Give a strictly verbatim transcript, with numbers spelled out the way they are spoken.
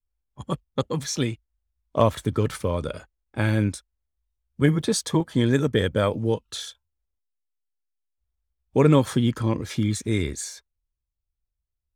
obviously after The Godfather. And we were just talking a little bit about what, what an offer you can't refuse is.